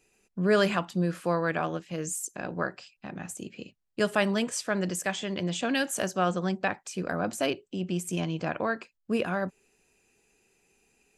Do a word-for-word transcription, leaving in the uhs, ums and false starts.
really helped move forward all of his uh, work at Mass D E P. You'll find links from the discussion in the show notes, as well as a link back to our website, e b c n e dot org. We are